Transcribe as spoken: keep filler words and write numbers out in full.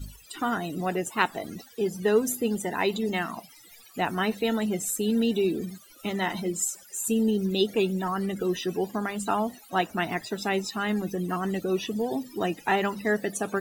time, what has happened is those things that I do now, that my family has seen me do, and that has seen me make a non-negotiable for myself, like my exercise time was a non-negotiable. Like, I don't care if it's upper